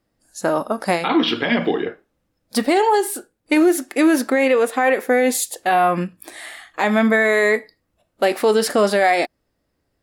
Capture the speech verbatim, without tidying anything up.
So, okay. How was Japan for you? Japan was, it was, it was great. It was hard at first. Um, I remember, like, full disclosure, I,